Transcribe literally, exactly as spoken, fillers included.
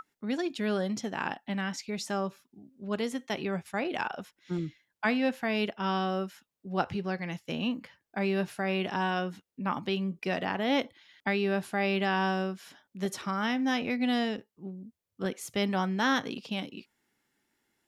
really drill into that and ask yourself, what is it that you're afraid of? Mm. Are you afraid of what people are going to think? Are you afraid of not being good at it? Are you afraid of the time that you're going to like spend on that, that you can't, you,